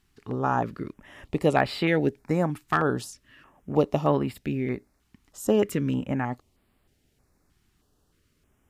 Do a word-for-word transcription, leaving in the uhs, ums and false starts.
live group, because I share with them first what the Holy Spirit said to me, and I